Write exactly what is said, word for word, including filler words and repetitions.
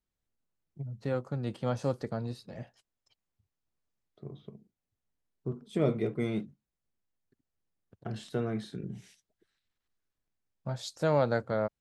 予定を組んでいきましょうって感じですね。そうそう。こっちは逆に明日何するの？明日はだから、